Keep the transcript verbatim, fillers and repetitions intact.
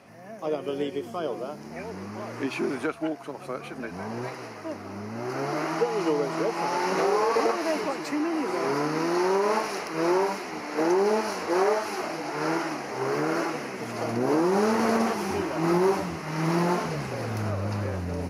I don't believe he failed that. He should have just walked off that, shouldn't he? Oh. That was always red. Oh, there's like too many of